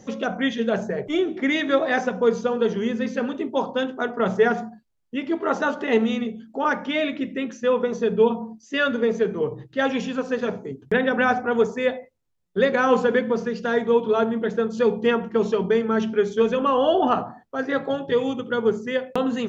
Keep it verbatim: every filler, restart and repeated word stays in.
os caprichos da S E C. Incrível essa posição da juíza, isso é muito importante para o processo, e que o processo termine com aquele que tem que ser o vencedor, sendo vencedor, que a justiça seja feita. Grande abraço para você. Legal saber que você está aí do outro lado me emprestando seu tempo, que é o seu bem mais precioso. É uma honra fazer conteúdo para você. Vamos em